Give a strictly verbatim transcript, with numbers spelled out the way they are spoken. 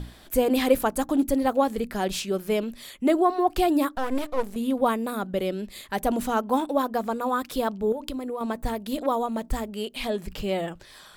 te ni hari bata kunyitanira gwa thirikari ciothe niguo mukenya one uthii wa na mbere ata mubango wa gavana wa Kiambu Kimani Wamatangi wa Wamatangi Healthcare.